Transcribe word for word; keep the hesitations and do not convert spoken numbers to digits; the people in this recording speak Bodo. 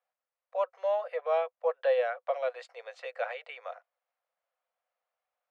पद्म एबा पद्माया बांलादेशनि मोनसे गाहाय दैमा।